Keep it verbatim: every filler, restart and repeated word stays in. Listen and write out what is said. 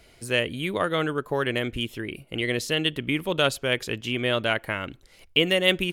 is that you are going to record an M P three, and you're going to send it to beautiful dust specks at gmail dot com. In that M P